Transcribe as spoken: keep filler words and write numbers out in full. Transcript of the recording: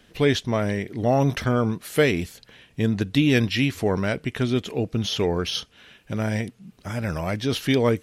placed my long-term faith in the D N G format because it's open source. And I, I don't know, I just feel like